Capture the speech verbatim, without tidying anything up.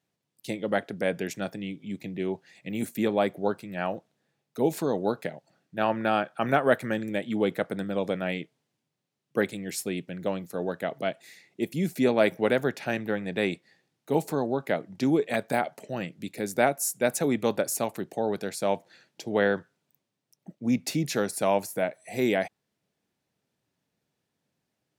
can't go back to bed, there's nothing you, you can do, and you feel like working out, go for a workout. Now, I'm not I'm not recommending that you wake up in the middle of the night, breaking your sleep and going for a workout, but if you feel like whatever time during the day, go for a workout. Do it at that point, because that's that's how we build that self-rapport with ourselves, to where we teach ourselves that, hey, I